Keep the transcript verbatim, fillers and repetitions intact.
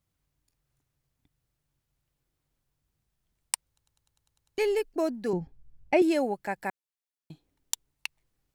Lílíkpodò eye wòkàkà.